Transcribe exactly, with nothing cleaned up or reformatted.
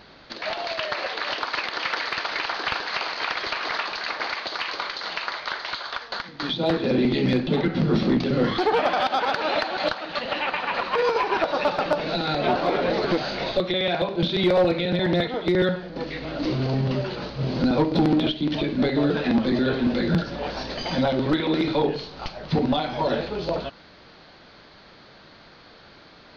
Besides that, he gave me a ticket for a free dinner. uh, okay, I hope to see you all again here next year. And I hope that it just keeps getting bigger and bigger and bigger. And I really hope, from my heart,